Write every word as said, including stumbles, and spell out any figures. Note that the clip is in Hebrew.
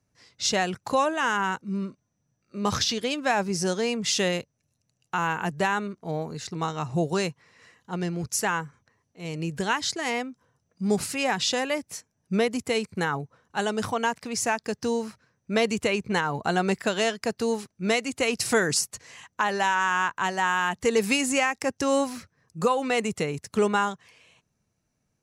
שעל כל המכשירים והאביזרים שהאדם, או יש לומר ההורה הממוצע, נדרש להם, מופיע השלט Meditate Now. על המכונת כביסה כתוב Meditate Now. על המקרר כתוב Meditate First. על, ה, על הטלוויזיה כתוב Go Meditate. כלומר,